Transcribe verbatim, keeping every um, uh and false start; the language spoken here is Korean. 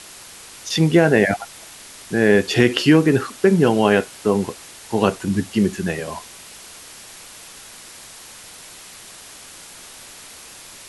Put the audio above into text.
신기하네요. 네. 제 기억에는 흑백 영화였던 것 것 같은 느낌이 드네요.